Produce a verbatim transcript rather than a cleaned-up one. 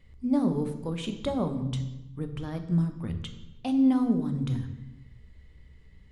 "No, of course you don't," replied Margaret, "and no wonder."